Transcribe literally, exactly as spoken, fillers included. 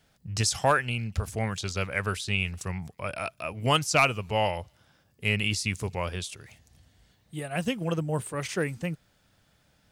disheartening performances I've ever seen from uh, uh, one side of the ball in E C U football history. Yeah, and I think one of the more frustrating things